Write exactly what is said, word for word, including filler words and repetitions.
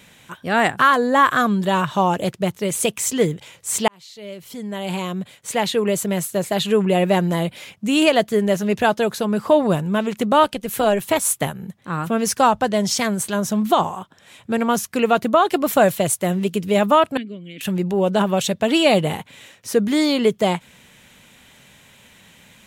Ja, ja. Alla andra har ett bättre sexliv, slash eh, finare hem, slash roligare semester, slash roligare vänner. Det är hela tiden det som vi pratar också om i showen. Man vill tillbaka till förfesten. Ja. För man vill skapa den känslan som var. Men om man skulle vara tillbaka på förfesten, vilket vi har varit några gånger som vi båda har varit separerade, så blir det lite...